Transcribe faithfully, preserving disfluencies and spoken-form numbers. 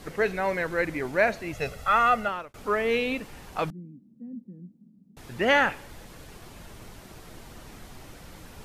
the prison element ready to be arrested. He says, I'm not afraid of being sentenced to death.